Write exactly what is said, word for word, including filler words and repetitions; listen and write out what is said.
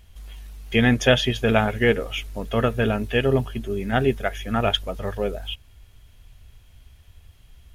Tienen chasis de largueros, motor delantero longitudinal y tracción a las cuatro ruedas.